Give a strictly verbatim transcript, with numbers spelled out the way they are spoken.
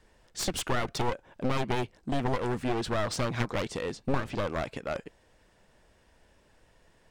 subscribe to it, and maybe leave a little review as well saying how great it is. Not if you don't like it though.